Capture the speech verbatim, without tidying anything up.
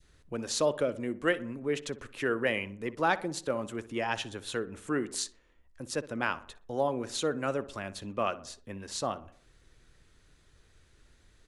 When the Sulka of New Britain wished to procure rain, they blackened stones with the ashes of certain fruits and set them out, along with certain other plants and buds, in the sun.